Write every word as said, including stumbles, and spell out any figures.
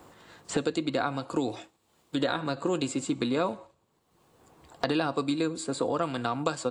seperti bid'ah makruh. Bid'ah makruh di sisi beliau adalah apabila seseorang menambah